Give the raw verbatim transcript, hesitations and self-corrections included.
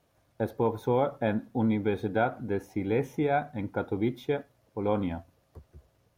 Es profesor en Universidad de Silesia en Katowice, Polonia.